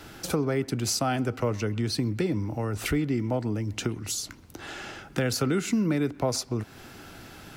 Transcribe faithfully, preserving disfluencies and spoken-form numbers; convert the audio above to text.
way to design the project using B I M or three D modeling tools. Their solution made it possible